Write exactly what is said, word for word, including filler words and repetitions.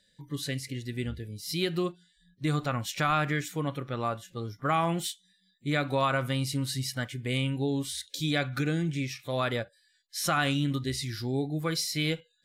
pro Saints que eles deveriam ter vencido. Derrotaram os Chargers, foram atropelados pelos Browns. E agora vencem os Cincinnati Bengals, que a grande história saindo desse jogo vai ser